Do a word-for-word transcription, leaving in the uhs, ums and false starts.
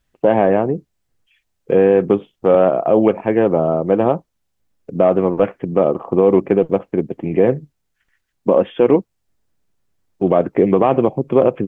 فيها يعني. آه، بص، فأول حاجة بعملها بعد ما بغسل بقى الخضار وكده، بغسل الباذنجان، بقشره. وبعد كده بعد ما احطه بقى في